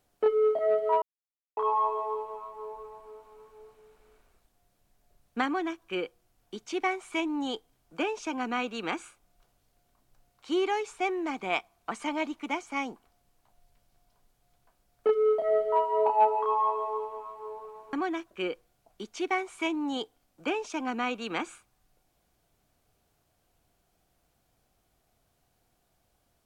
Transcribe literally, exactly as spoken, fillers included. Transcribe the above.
まもなく一番線に電車が参ります。黄色い線までお下がりください。まもなく一番線に電車が参ります。